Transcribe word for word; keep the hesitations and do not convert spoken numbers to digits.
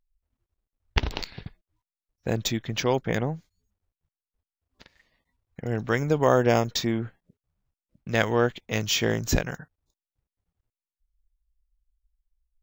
Then to Control Panel, and we're going to bring the bar down to Network and Sharing Center.